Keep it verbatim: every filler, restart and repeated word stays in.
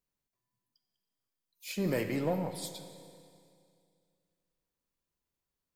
She may be lost.